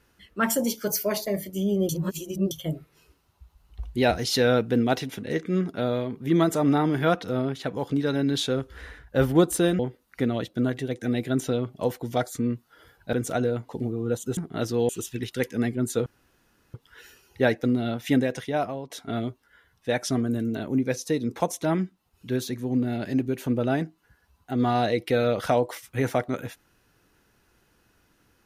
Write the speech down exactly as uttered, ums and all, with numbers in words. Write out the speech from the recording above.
Magst du dich kurz vorstellen für diejenigen, die dich nicht kennen? Ja, ich äh, bin Martin van Elten. Äh, wie man es am Namen hört, äh, ich habe auch niederländische äh, Wurzeln. Genau, ich bin halt direkt an der Grenze aufgewachsen. Äh, Wenn es alle gucken, wo das ist. Also es ist wirklich direkt an der Grenze. Ja, ik ben uh, vierendertig jaar oud, uh, werkzaam in een uh, universiteit in Potsdam. Dus ik woon uh, in de buurt van Berlijn. Uh, maar ik uh, ga ook heel vaak naar...